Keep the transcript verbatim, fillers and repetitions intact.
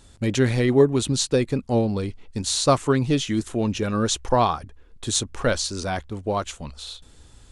Major Hayward was mistaken only in suffering his youthful and generous pride to suppress his active watchfulness.